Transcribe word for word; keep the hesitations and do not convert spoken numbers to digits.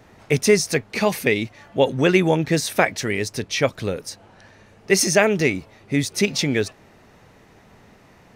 It is to coffee what Willy Wonka's factory is to chocolate. This is Andy, who's teaching us